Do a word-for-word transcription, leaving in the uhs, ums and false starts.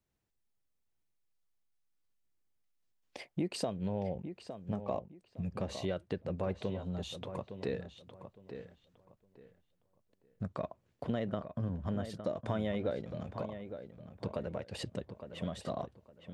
ゆきさんの、なんか、昔やってたバイトの話とかって、なんか、この間、うん、話してたパン屋以外でもなんか、どっかでバイトしてたりとかしました。